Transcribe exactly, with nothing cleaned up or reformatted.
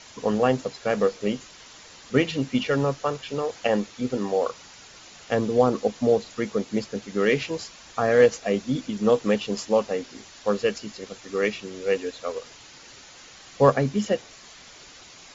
online subscribers list, bridging feature not functional, and even more. And one of most frequent misconfigurations, I R S I D is not matching slot I D for that system configuration in radio server. For I P set